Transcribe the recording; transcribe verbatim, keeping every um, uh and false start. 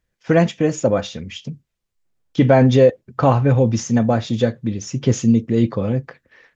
French press'le başlamıştım. Ki bence kahve hobisine başlayacak birisi kesinlikle ilk olarak